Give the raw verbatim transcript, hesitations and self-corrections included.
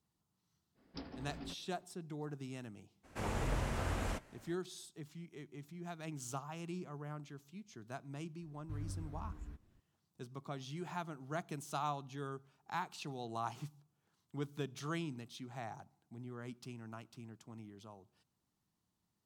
And that shuts a door to the enemy. If you're if you if you have anxiety around your future, that may be one reason why. Is because you haven't reconciled your actual life with the dream that you had when you were eighteen or nineteen or twenty years old.